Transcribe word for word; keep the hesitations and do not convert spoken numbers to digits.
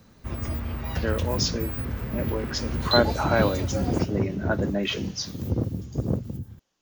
There are also networks of private highways in Italy and other nations.